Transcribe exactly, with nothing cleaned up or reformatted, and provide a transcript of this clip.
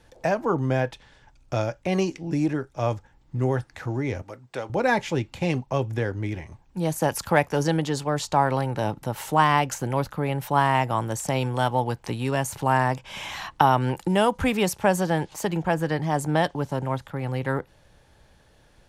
ever met uh, any leader of North Korea. But uh, what actually came of their meeting? Yes, that's correct. Those images were startling. The the flags, the North Korean flag on the same level with the U S flag. Um, no previous president, sitting president has met with a North Korean leader.